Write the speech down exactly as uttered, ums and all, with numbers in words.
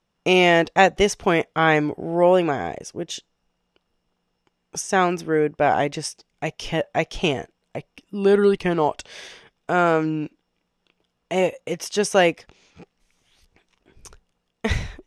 And at this point, I'm rolling my eyes, which sounds rude, but I just, I can't, I can't, I literally cannot. Um, it, it's just like,